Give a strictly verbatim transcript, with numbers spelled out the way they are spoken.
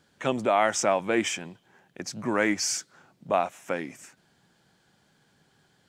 comes to our salvation, it's grace by faith.